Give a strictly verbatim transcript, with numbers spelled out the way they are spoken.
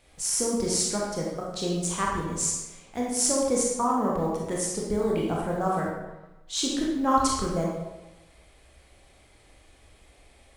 so destructive of Jane's happiness, and so dishonorable to the stability of her lover. She could not prevent